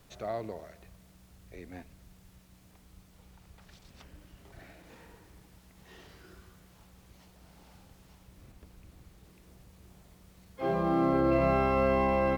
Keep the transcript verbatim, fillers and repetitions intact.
our Lord. Amen.